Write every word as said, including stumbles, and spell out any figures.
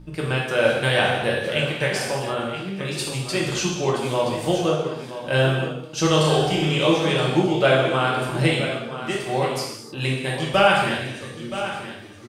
met uh, nou ja, de, de enkeltekst van, uh, van iets van die twintig zoekwoorden die we hadden gevonden. Um, zodat we op die manier ook weer aan Google duidelijk maken van hé, hey, dit woord linkt naar die pagina.